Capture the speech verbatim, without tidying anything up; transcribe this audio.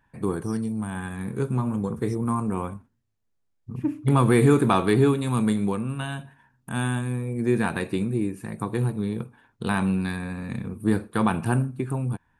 tuổi thôi nhưng mà ước mong là muốn về hưu non rồi. Nhưng mà về hưu thì bảo về hưu nhưng mà mình muốn à, à, dư giả tài chính thì sẽ có kế hoạch ví dụ làm à, việc cho bản thân chứ không phải